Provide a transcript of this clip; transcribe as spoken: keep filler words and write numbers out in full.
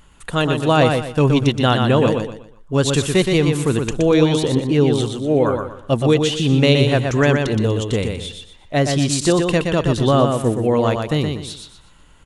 kind of life, though he did not know it, was to fit him for the toils and ills of war, of which he may have dreamt in those days, as he still kept up his love for warlike things.